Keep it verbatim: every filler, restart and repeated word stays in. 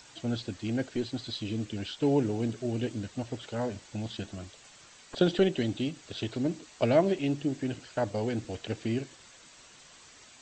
This one is the D McPherson's decision to restore law and order in the Knoflokskraal informal settlement. Since twenty twenty, the settlement along the N two twenty-five Bouwe and Potrefuur